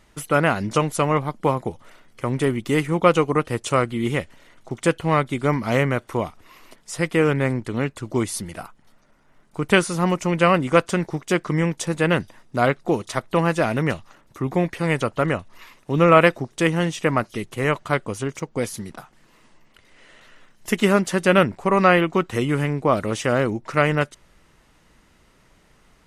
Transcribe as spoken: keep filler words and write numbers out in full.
수단의 안정성을 확보하고 경제 위기에 효과적으로 대처하기 위해 국제통화기금 아이엠에프와 세계은행 등을 두고 있습니다. 구테레스 사무총장은 이 같은 국제금융체제는 낡고 작동하지 않으며 불공평해졌다며 오늘날의 국제 현실에 맞게 개혁할 것을 촉구했습니다. 특히 현 체제는 코로나십구 대유행과 러시아의 우크라이나